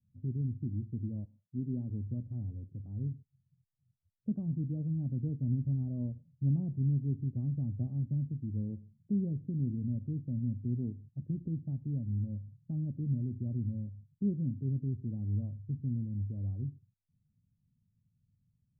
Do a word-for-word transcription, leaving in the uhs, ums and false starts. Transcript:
အစီအစဉ်မရှိဘူးဆိုပြီးတော့မီဒီယာကိုပြောထားတာလည်းဖြစ်ပါတယ်။စစ်ကောင်စီပြောခွင့်ရဗိုလ်ချုပ်ဇော်မင်းထွန်းကတော့မြန်မာဒီမိုကရေစီခေါင်းဆောင်ဒေါက်အောင်ဆန်းစုကြည်ကိုသူ့ရဲ့ရှေ့နေတွေနဲ့တွေ့ဆုံခွင့်ပေးဖို့အထူးကိစ္စတည့်ရအနေနဲ့ဆောင်ရွက်ပေးမယ်လို့ပြောပြီးနဲ့တွေ့ခွင့်ပေးမပေးဆိုတာကိုတော့ရှင်းရှင်းလင်းလင်းမပြောပါဘူး။